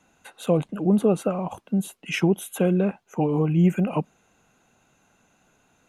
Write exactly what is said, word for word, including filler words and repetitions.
sollten unseres Erachtens die Schutzzölle für Oliven ab